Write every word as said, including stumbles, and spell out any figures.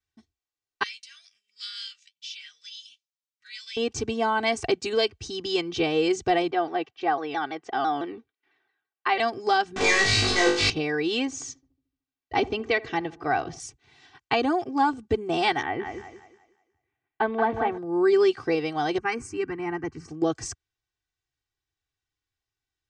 I don't love jelly, really, to be honest. I do like P B and J's, but I don't like jelly on its own. I don't love maraschino cherries. I think they're kind of gross. I don't love bananas unless I'm really craving one. Like if I see a banana that just looks